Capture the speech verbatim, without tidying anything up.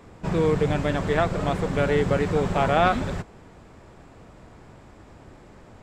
Itu dengan banyak pihak termasuk dari Barito Utara.